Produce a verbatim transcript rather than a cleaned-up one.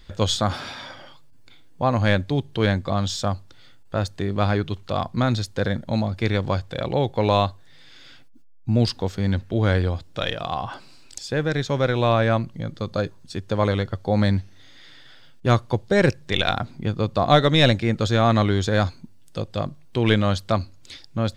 Tuossa vanhojen tuttujen kanssa päästiin vähän jututtaa Manchesterin omaa kirjanvaihtaja Loukolaa, Muskofin puheenjohtajaa Severi Soverilaa ja, ja tota, sitten Valioliigacomin Jaakko Perttilää. Ja tota, aika mielenkiintoisia analyysejä tota, tuli noista, noista